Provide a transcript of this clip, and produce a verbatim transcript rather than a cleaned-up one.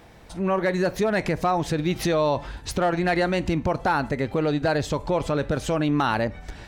Un'organizzazione che fa un servizio straordinariamente importante, che è quello di dare soccorso alle persone in mare.